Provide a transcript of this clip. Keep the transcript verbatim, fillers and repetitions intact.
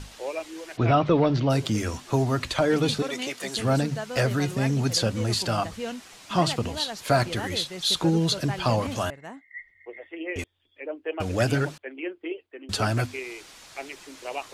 Without the ones like you, who work tirelessly to keep things running, everything would suddenly stop. Hospitals, factories, schools, and power plants. The weather, time of